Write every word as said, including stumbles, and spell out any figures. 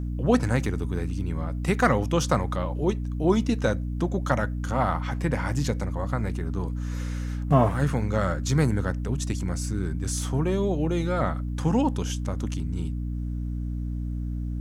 覚えてないけれど具体的には手から落としたのか置い、置いてたどこからか手で弾いちゃったのか分かんないけれど、ああ iPhone が地面に向かって落ちてきます。でそれを俺が取ろうとした時に